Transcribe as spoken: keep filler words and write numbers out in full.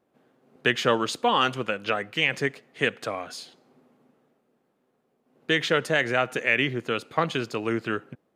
Big Show responds with a gigantic hip toss. Big Show tags out to Eddie, who throws punches to Luther.